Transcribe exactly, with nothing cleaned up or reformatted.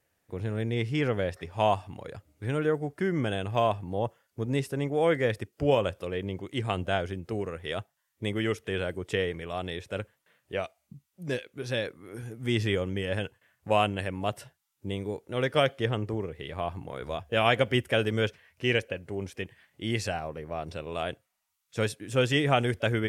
kun siinä oli niin hirveästi hahmoja. Siinä oli joku kymmenen hahmoa, mutta niistä niinku oikeasti puolet oli niinku ihan täysin turhia. Niinku justiinsa kuin Jaime Lannister ja ne, se Vision miehen vanhemmat. Niinku, ne oli kaikki ihan turhia hahmoja vaan. Ja aika pitkälti myös Kirsten Dunstin isä oli vaan sellainen. Se olisi, se olisi ihan yhtä hyvin